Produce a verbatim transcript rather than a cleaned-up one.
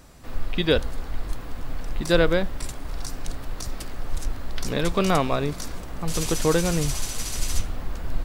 किधर किधर है बे? मेरे को ना हमारी, हम तुमको छोड़ेगा नहीं।